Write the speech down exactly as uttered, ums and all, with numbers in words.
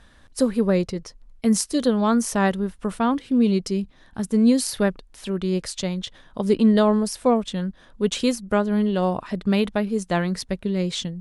So he waited, and stood on one side with profound humility as the news swept through the exchange of the enormous fortune which his brother-in-law had made by his daring speculation.